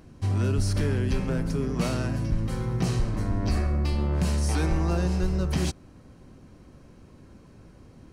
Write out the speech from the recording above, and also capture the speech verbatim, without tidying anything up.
That'll scare you back to life. Sin lightning up your